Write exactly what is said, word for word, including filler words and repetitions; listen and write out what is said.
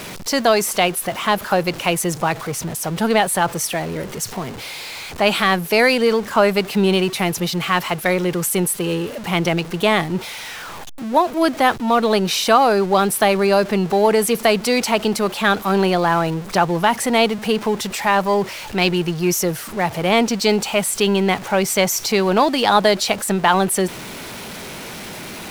to those states that have COVID cases by Christmas. So I'm talking about South Australia at this point. They have very little COVID community transmission, have had very little since the pandemic began. What would that modelling show once they reopen borders, if they do take into account only allowing double vaccinated people to travel, maybe the use of rapid antigen testing in that process too, and all the other checks and balances?